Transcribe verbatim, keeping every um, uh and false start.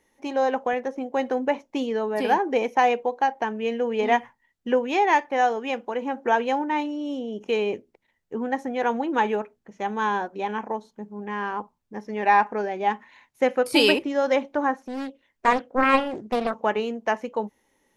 estilo de los cuarenta cincuenta un vestido, ¿verdad? Sí. De esa época también lo Mm, hubiera, lo hubiera quedado bien. Por ejemplo, había una ahí que es una señora muy mayor, que se llama Diana Ross, que es una, una señora afro de allá. Se fue con un sí. vestido de estos así, tal cual, de los cuarenta así con